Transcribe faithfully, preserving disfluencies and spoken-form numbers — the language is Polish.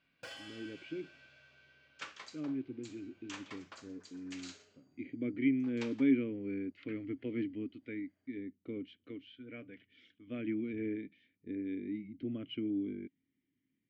najlepszych. Dla mnie to będzie zwycięstwo. I chyba Green obejrzał twoją wypowiedź, bo tutaj coach, coach Radek walił i tłumaczył